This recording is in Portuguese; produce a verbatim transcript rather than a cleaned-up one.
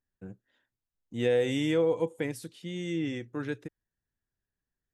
né? E aí eu, eu penso que pro G T A